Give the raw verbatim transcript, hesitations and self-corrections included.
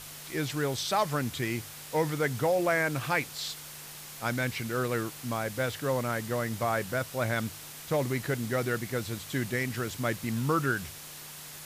Israel's sovereignty over the Golan Heights. I mentioned earlier, my best girl and I going by Bethlehem, told we couldn't go there because it's too dangerous, might be murdered.